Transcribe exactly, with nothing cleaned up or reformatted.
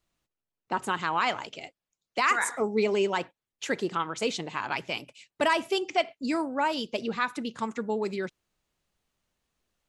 that's not how I like it. That's Correct. a really like tricky conversation to have, I think. But I think that you're right, that you have to be comfortable with your